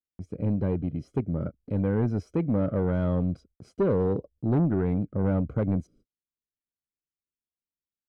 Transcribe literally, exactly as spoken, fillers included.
to end diabetes stigma. And there is a stigma around, still lingering around pregnancy.